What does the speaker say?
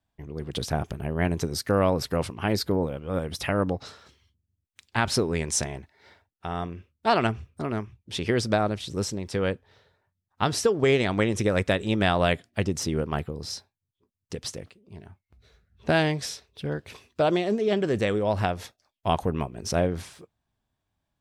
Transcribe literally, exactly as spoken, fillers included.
I can't believe what just happened. I ran into this girl, this girl from high school. It, it was terrible. Absolutely insane. Um, I don't know. I don't know if she hears about it, if she's listening to it. I'm still waiting. I'm waiting to get like that email. Like, I did see you at Michael's dipstick, you know, thanks, jerk. But I mean, in the end of the day, we all have awkward moments. I've,